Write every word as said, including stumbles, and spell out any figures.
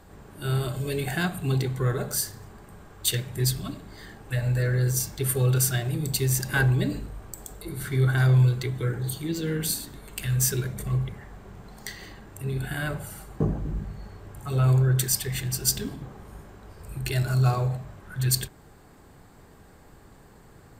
Uh, when you have multi products, check this one. Then there is default assignee, which is admin. If you have multiple users, you can select from here. Then you have allow registration system. You can allow register